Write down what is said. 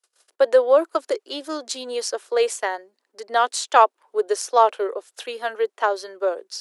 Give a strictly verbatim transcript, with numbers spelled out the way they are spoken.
But the work of the evil genius of Laysan did not stop with the slaughter of three hundred thousand birds.